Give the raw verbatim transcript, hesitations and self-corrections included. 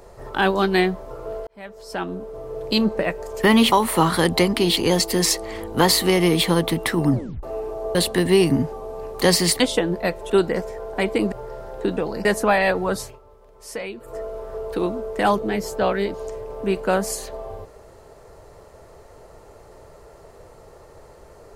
I wanna have some impact. Wenn ich aufwache, denke ich erstes, was werde ich heute tun? Was bewegen? Das ist mission to that. I think to do it. That's why I was saved to tell my story, because